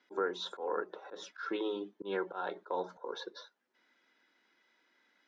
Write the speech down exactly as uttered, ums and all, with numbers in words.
Roversford has three nearby golf courses.